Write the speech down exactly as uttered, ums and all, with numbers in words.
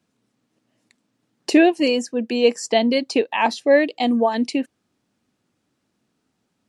Two of these would be extended to Ashford and one to Farnborough.